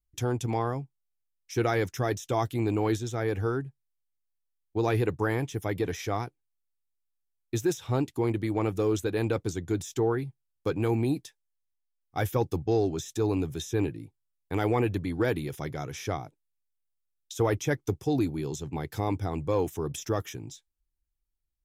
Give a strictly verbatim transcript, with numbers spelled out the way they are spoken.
Turn tomorrow? Should I have tried stalking the noises I had heard? Will I hit a branch if I get a shot? Is this hunt going to be one of those that end up as a good story, but no meat? I felt the bull was still in the vicinity, and I wanted to be ready if I got a shot. So I checked the pulley wheels of my compound bow for obstructions.